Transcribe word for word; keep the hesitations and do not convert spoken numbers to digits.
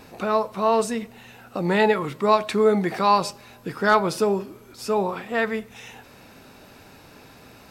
palsy, a man that was brought to him because the crowd was so so heavy.